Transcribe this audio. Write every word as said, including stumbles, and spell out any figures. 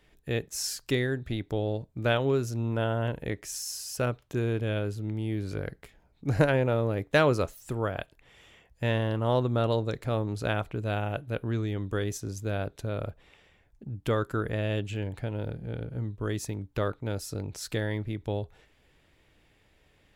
It scared people. That was not accepted as music. You know, like that was a threat. And all the metal that comes after that, that really embraces that uh, darker edge and kind of uh, embracing darkness and scaring people.